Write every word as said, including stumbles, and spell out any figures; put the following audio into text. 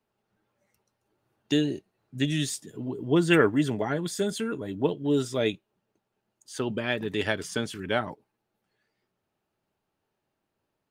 Did did you just, was there a reason why it was censored? Like, what was like so bad that they had to censor it out?